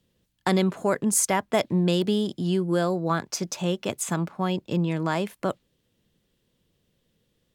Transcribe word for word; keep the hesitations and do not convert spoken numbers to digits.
an important step that maybe you will want to take at some point in your life, but